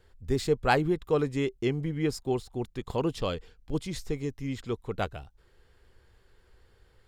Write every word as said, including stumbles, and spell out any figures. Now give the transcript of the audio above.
দেশে প্রাইভেট কলেজে MBBS course করতে খরচ হয় পঁচিশ থেকে তিরিশ লক্ষ টাকা